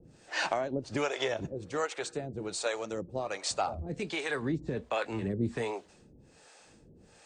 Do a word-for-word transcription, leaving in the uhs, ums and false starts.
All right, let's do it again. As George Costanza would say when they're applauding, stop. I think you hit a reset button and everything